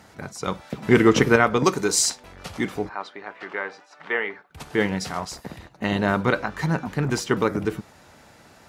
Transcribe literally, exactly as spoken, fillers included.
that. So we gotta go check that out. But look at this beautiful house we have here, guys. It's a very, very nice house. And uh, but I'm kind of, I'm kind of disturbed by like the different